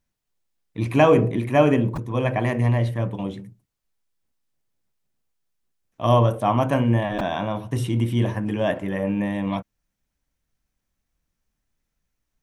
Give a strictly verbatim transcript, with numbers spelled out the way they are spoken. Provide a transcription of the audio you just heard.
الكلاود الكلاود اللي كنت بقول لك عليها دي هناقش فيها بروجكت. اه بس عامة آه، انا ما حطيتش ايدي فيه لحد دلوقتي لان ما